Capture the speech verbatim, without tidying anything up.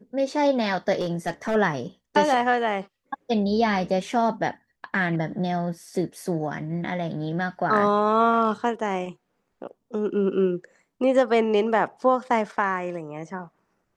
ไม่ใช่แนวตัวเองสักเท่าไหร่จะเข้าชอบใจเข้าใจถ้าเป็นนิยายจะชอบแบบอ่านแบบแนวสืบสวนอะไรอย่างนี้มากกว่าอ๋อเข้าใจอืมอืมอืมนี่จะเป็นเน้นแบบพวกไซไฟอะไรอย่างเงี้ยชอบ